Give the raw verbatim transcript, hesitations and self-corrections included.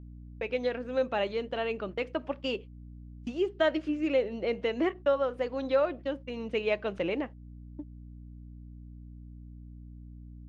pequeño resumen para yo entrar en contexto, porque sí está difícil en- entender todo. Según yo, Justin seguía con Selena.